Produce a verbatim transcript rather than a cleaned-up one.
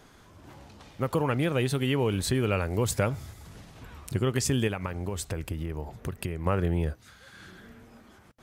Me acuerdo una mierda y eso que llevo el sello de la langosta. Yo creo que es el de la mangosta el que llevo, porque madre mía.